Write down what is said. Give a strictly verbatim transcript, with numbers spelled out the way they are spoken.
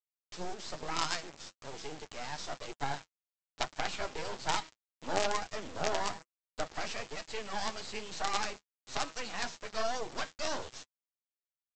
through some lines, goes into gas or vapor. The pressure builds up more and more. The pressure gets enormous inside. Something has to go. What goes?